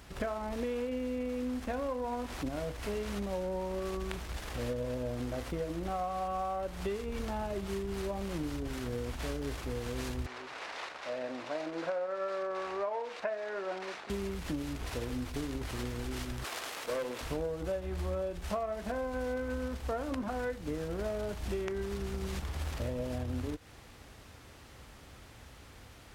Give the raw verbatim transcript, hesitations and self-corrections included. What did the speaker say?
Charming, tell us nothing more, and I cannot deny you one real for sure. And when her old parents teach me came to hear, before they would part her from her dearest dear, and